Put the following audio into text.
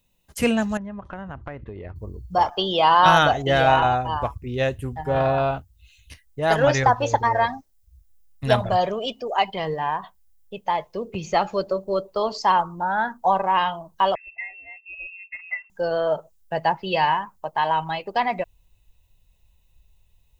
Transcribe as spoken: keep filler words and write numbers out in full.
Kecil namanya makanan apa itu ya? Aku lupa. Bakpia, Ah ya, bakpia. bakpia juga. Nah, Ya terus tapi Malioboro. sekarang yang Kenapa? baru itu adalah kita tuh bisa foto-foto sama orang. Kalau ke Batavia, kota lama itu kan ada